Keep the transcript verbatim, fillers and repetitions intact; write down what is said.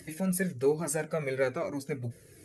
iPhone सिर्फ दो हज़ार का मिल रहा था और उसने बुक